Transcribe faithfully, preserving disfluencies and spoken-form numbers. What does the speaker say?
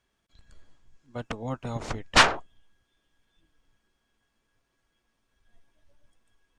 But what of it?